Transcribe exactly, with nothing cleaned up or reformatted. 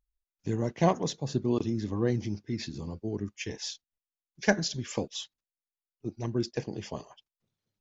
There are countless possibilities of arranging pieces on a board of chess, which happens to be false. The number is definitely finite.